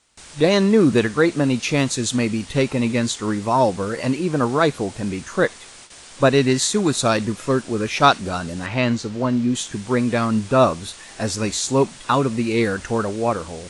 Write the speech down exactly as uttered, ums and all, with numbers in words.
Dan knew that a great many chances may be taken against a revolver, and even a rifle can be tricked. But it is suicide to flirt with a shotgun in the hands of one used to bring down doves as they sloped out of the air toward a waterhole.